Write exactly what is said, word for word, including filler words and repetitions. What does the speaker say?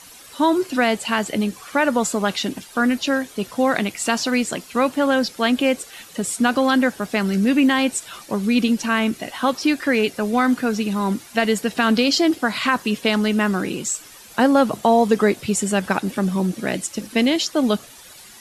Home Threads has an incredible selection of furniture, decor, and accessories like throw pillows, blankets to snuggle under for family movie nights or reading time that helps you create the warm, cozy home that is the foundation for happy family memories. I love all the great pieces I've gotten from Home Threads to finish the look